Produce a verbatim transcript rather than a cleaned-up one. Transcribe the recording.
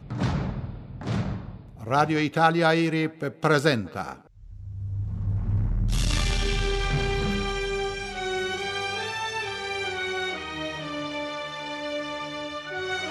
Radio Italia I R I P presenta